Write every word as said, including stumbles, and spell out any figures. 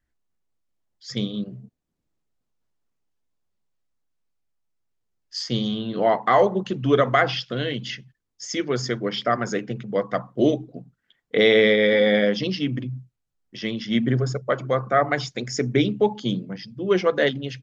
Sim, sim. Ó, algo que dura bastante, se você gostar, mas aí tem que botar pouco, é gengibre. Gengibre você pode botar, mas tem que ser bem pouquinho, umas duas rodelinhas